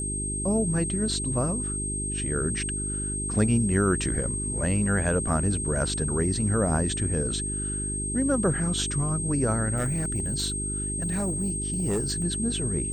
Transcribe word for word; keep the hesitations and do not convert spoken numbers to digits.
"Oh, my dearest love," she urged, clinging nearer to him, laying her head upon his breast and raising her eyes to his. "Remember how strong we are in our happiness, and how weak he is in his misery.